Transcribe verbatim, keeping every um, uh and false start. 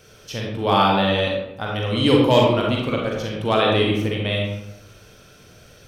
percentuale, almeno io colgo una piccola percentuale dei riferimenti